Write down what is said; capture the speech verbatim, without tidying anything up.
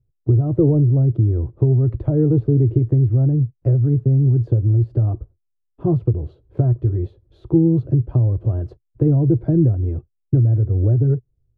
Without the ones like you, who work tirelessly to keep things running, everything would suddenly stop. Hospitals, factories, schools, and power plants, they all depend on you, no matter the weather,